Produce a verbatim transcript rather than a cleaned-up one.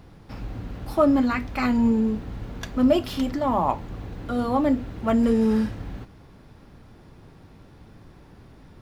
คนมันรักกันมันไม่คิดหรอกเออว่ามันวันหนึ่ง